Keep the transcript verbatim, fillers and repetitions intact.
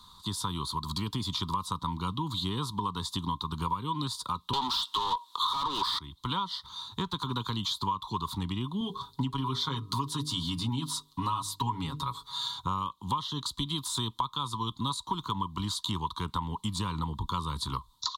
Союз. Вот в две тысячи двадцатом году в ЕС была достигнута договоренность о том, что хороший пляж – это когда количество отходов на берегу не превышает двадцать единиц на сто метров. Ваши экспедиции показывают, насколько мы близки вот к этому идеальному показателю?